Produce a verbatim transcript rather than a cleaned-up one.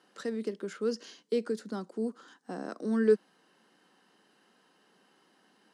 prévu quelque chose et que tout d'un coup, euh, on le